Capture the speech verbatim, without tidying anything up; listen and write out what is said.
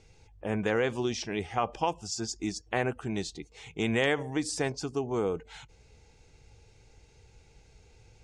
And their evolutionary hypothesis is anachronistic in every sense of the word.